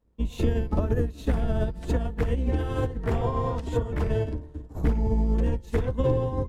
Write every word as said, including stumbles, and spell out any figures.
آره شب شب یلدا شده خونه چه